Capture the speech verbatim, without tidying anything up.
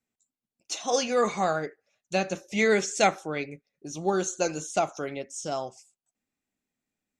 Tell your heart that the fear of suffering is worse than the suffering itself.